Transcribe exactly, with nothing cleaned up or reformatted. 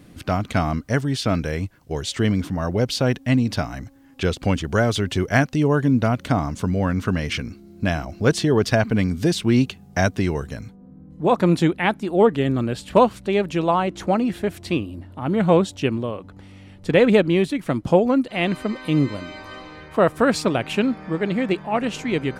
dot com every Sunday or streaming from our website anytime. Just point your browser to at the organ dot com for more information. Now, let's hear what's happening this week at the Organ. Welcome to At the Organ on this twelfth day of July, twenty fifteen. I'm your host, Jim Logue. Today we have music from Poland and from England. For our first selection, we're going to hear the artistry of